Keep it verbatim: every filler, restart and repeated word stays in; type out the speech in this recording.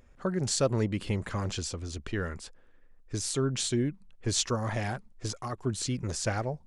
Hargan suddenly became conscious of his appearance. His serge suit, his straw hat, his awkward seat in the saddle.